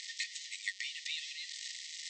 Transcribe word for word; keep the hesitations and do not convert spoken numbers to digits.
your B two B audience.